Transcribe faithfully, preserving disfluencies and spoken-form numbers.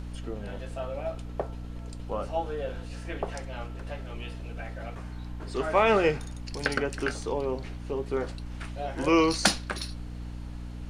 screwing I just thought about. What? Hold it in. It's just gonna be techno, the techno music in the background. So finally, when you get this oil filter uh-huh. loose,